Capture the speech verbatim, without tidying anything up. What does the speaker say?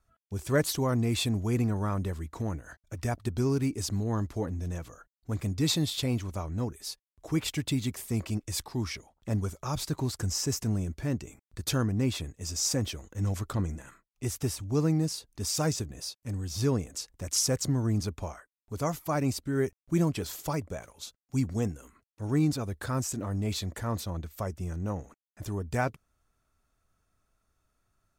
With threats to our nation waiting around every corner, adaptability is more important than ever. When conditions change without notice, quick strategic thinking is crucial. And with obstacles consistently impending, determination is essential in overcoming them. It's this willingness, decisiveness, and resilience that sets Marines apart. With our fighting spirit, we don't just fight battles, we win them. Marines are the constant our nation counts on to fight the unknown. And through adapt